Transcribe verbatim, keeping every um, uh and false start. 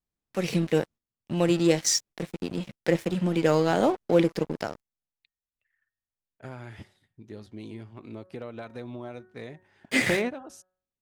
Por ejemplo, ¿morirías, preferirías, preferís morir ahogado o electrocutado? Ay, Dios mío, no quiero hablar de muerte, pero